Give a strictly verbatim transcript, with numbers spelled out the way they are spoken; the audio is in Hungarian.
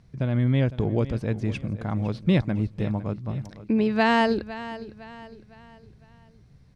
De nem méltó volt az edzésmunkámhoz. Miért nem hittél magadban? Mivel...